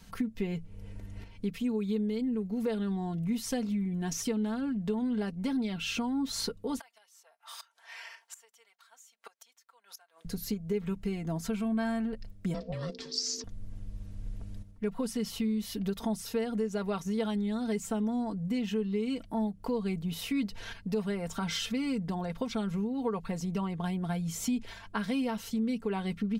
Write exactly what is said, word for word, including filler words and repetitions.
occupée. Et puis au Yémen, le gouvernement du salut national donne la dernière chance aux agresseurs. C'était les principaux titres que nous allons tout de suite développer dans ce journal. Bienvenue à tous. Le processus de transfert des avoirs iraniens récemment dégelés en Corée du Sud devrait être achevé dans les prochains jours. Le président Ebrahim Raïssi a réaffirmé que la République